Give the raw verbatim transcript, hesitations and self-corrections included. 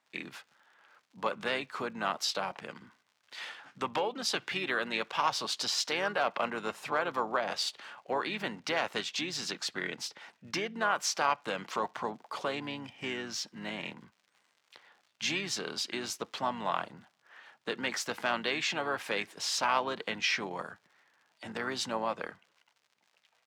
but they could not stop him. The boldness of Peter and the apostles to stand up under the threat of arrest or even death, as Jesus experienced, did not stop them from proclaiming his name. Jesus is the plumb line that makes the foundation of our faith solid and sure, and there is no other.